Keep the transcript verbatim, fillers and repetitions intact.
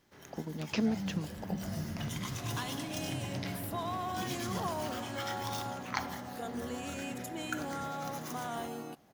먹고 그냥 캔맥주 먹고.